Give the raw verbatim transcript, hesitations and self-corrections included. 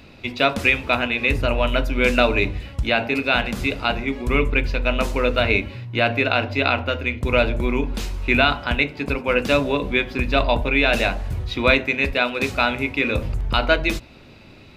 तिच्या प्रेम कहाणीने सर्वांनाच वेड लावले। यातील गाण्याची आजही भुरळ प्रेक्षकांना पडत आहे। यातील आर्ची अर्थात रिंकू राजगुरू हिला अनेक चित्रपटाच्या व वेबसिरीजच्या ऑफरही आल्या, शिवाय तिने त्यामध्ये कामही केलं। आता ती